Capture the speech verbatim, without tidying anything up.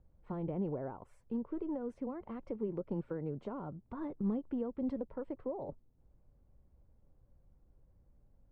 Find anywhere else, including those who aren't actively looking for a new job, but might be open to the perfect role.